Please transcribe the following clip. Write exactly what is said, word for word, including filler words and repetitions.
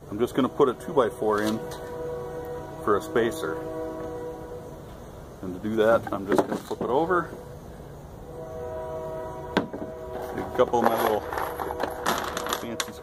I'm just going to put a two by four in for a spacer. And to do that, I'm just going to flip it over. Take a couple of my little fancy